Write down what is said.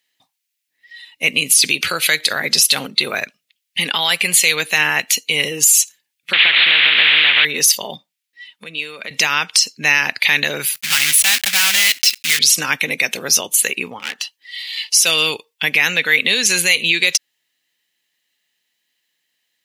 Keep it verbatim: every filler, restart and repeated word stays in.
It needs to be perfect or I just don't do it. And all I can say with that is perfectionism is never useful. When you adopt that kind of mindset about it, you're just not going to get the results that you want. So again, the great news is that you get to